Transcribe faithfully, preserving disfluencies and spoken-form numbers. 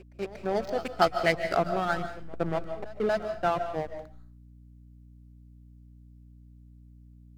It can also be calculated online from the molecular star formula.